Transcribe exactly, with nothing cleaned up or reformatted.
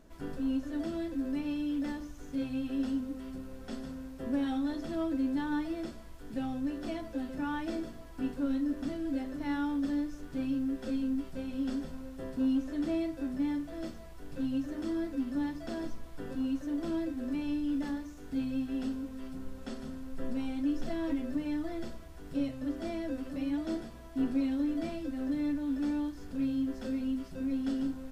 He's the one who made us sing. Well, there's no denying, though we kept on trying, we couldn't do that fabulous thing, thing, thing. He's the man from Memphis, he's the one who blessed us, he's the one who made us sing. When he started wailing, it was never failing, he really made the little girl scream, scream, scream.